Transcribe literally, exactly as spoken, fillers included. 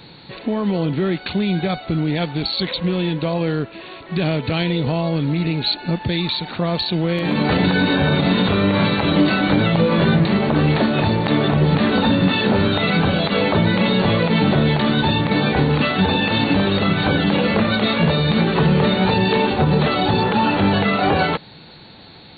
formal and very cleaned up, and we have this six million dollar uh, dining hall and meeting space across the way.